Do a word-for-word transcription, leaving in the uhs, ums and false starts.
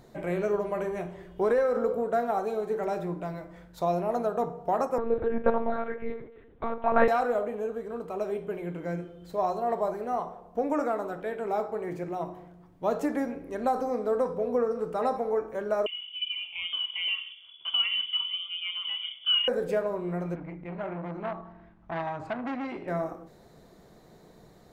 Trailer விட மாட்டேங்க, ஒரே ஒரு லுக் விட்டாங்க, அதை வச்சு கலாச்சி விட்டாங்க. ஸோ அதனால் அந்த வட்டம் படத்தை வந்து தலை யார் அப்படின்னு நிரூபிக்கணும்னு தலை வெயிட் பண்ணிக்கிட்டு இருக்காரு. ஸோ அதனால் பார்த்தீங்கன்னா பொங்கலுக்கான அந்த டேட்டை லாக் பண்ணி வச்சிடலாம், வச்சுட்டு எல்லாத்துக்கும் இந்த வட்டம் பொங்கல் இருந்து தலை பொங்கல் எல்லாரும் எதிர்ச்சியான ஒன்று நடந்திருக்கு. என்ன அப்படின்னு பார்த்தீங்கன்னா சன் டிவி